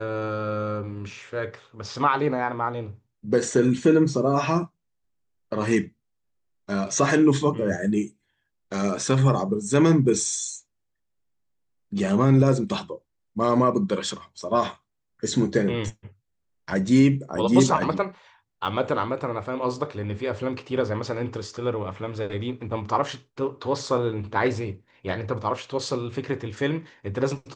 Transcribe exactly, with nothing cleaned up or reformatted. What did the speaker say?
أه مش فاكر، بس ما علينا يعني، ما علينا. بس الفيلم صراحة رهيب. آه صح انه فقط مم. يعني آه سفر عبر الزمن، بس يا مان لازم تحضر. ما ما بقدر اشرح بصراحة. اسمه تنت. مم. عجيب والله بص، عجيب عجيب. عامة عامة عامة أنا فاهم قصدك، لأن في أفلام كتيرة زي مثلا انترستيلر وأفلام زي دي، أنت ما بتعرفش ت- توصل أنت عايز إيه، يعني أنت ما بتعرفش توصل فكرة الفيلم، أنت لازم